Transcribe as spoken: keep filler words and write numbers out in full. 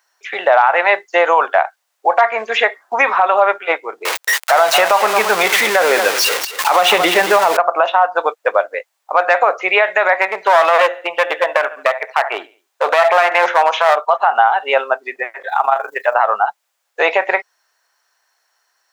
Midfielder আর M এর যে রোলটা ওটা কিন্তু সে খুবই ভালোভাবে প্লে করবে, কারণ সে তখন কিন্তু মিডফিল্ডার হয়ে যাচ্ছে, আবার সে ডিফেন্সেও হালকা পাতলা সাহায্য করতে পারবে। আবার দেখো থ্রি অ্যাট দ্য ব্যাকে কিন্তু অলওয়েজ তিনটা ডিফেন্ডার ব্যাকে থাকেই, তো ব্যাক লাইনেও সমস্যা হওয়ার কথা না রিয়াল মাদ্রিদের, আমার যেটা ধারণা। তো এই ক্ষেত্রে